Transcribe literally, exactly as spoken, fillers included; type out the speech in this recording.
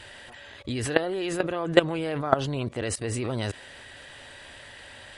Izrael je izabrao da mu je važniji interes vezivanja